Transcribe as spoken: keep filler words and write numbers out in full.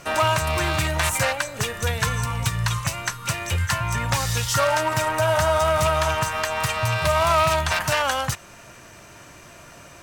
what we will celebrate. We want to show the love.